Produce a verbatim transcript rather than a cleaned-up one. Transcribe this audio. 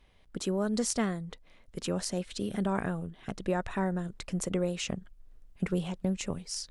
but you will understand that your safety and our own had to be our paramount consideration, and we had no choice.